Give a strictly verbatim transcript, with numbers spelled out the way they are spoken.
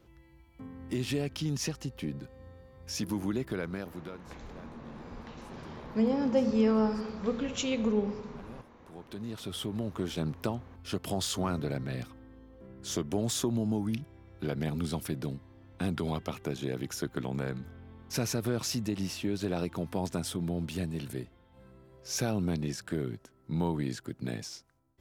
Et j'ai acquis une certitude. Si vous voulez que la mer vous donne... Мне надоело. Выключи игру. Pour obtenir ce saumon que j'aime tant, je prends soin de la mer. Ce bon saumon Maui, la mer nous en fait don. Un don à partager avec ceux que l'on aime. Sa saveur si délicieuse est la récompense d'un saumon bien élevé. Salmon is good, Maui is goodness.